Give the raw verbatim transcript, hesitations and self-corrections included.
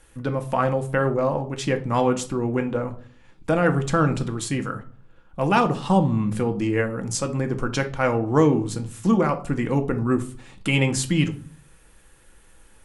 gave him a final farewell, which he acknowledged through a window. Then I returned to the receiver. A loud hum filled the air, and suddenly the projectile rose and flew out through the open roof, gaining speed.